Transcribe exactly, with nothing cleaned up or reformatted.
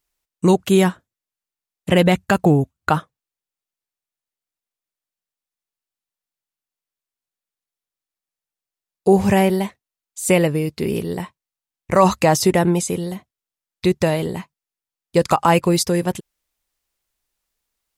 Lukija Rebekka Kuukka. Uhreille, selviytyjille, rohkeasydämisille, tytöille, jotka aikuistuivat